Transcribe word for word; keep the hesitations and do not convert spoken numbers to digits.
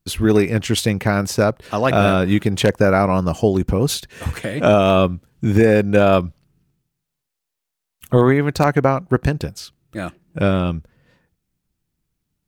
this really interesting concept. I like that. Uh, you can check that out on the Holy Post. Okay. Um, then, um, or we even talk about repentance. Yeah. Um,